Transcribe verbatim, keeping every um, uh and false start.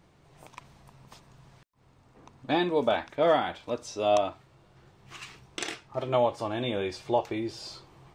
And we're back. Alright, let's, uh... I don't know what's on any of these floppies.